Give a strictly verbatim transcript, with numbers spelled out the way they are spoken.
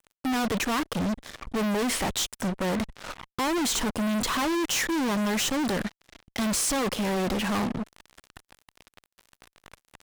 Now the Draken, when they fetched the wood, always took an entire tree on their shoulder, and so carried it home.